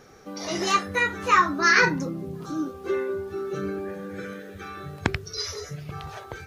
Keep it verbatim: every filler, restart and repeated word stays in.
Ele é tão travado.